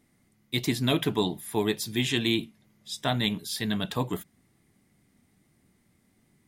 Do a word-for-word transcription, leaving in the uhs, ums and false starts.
It is notable for its visually stunning cinematography.